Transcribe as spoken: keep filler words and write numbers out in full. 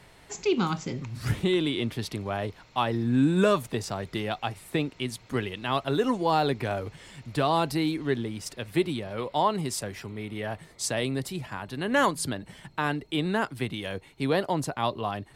Martin. Really interesting way. I love this idea. I think it's brilliant. Now, a little while ago, Dadi released a video on his social media saying that he had an announcement. And in that video, he went on to outline